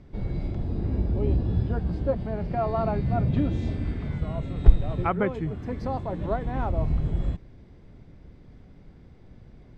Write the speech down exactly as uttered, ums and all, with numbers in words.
Well, you jerk the stick, man. It's got a lot of, a lot of juice. It's awesome. I really, bet you. It takes off like right now, though.